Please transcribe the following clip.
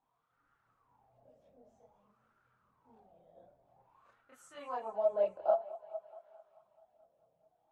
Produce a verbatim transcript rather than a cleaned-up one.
It's sitting like with one leg up.